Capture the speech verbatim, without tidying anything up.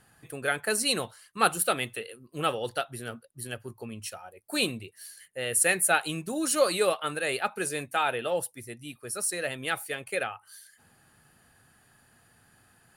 un gran casino, ma giustamente ehm, una volta bisogna bisogna pur cominciare. Quindi, ehm, senza indugio, io andrei a presentare l'ospite di questa sera che mi affiancherà